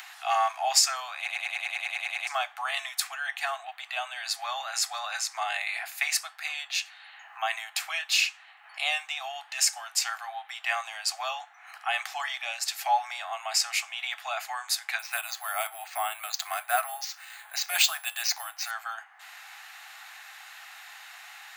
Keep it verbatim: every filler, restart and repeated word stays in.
Um, also, my brand new Twitter account will be down there as well, as well as my Facebook page, my new Twitch, and the old Discord server will be down there as well. I implore you guys to follow me on my social media platforms, because that is where I will find most of my battles, especially the Discord server.